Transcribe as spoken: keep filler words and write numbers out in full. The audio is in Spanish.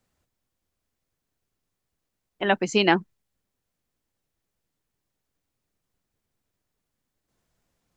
En la oficina.